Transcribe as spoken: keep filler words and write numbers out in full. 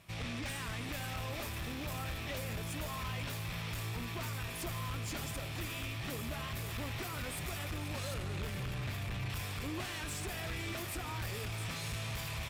Stereotypes